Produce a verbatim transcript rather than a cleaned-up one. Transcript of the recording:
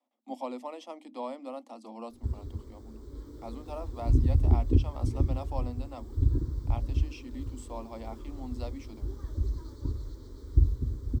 مخالفانش هم که دائم دارن تظاهرات میکنن تو خیابونا. از اون طرف وضعیت ارتش هم اصلا به نفع آلنده نبود. ارتش شیلی تو سالهای اخیر منزوی شده بود.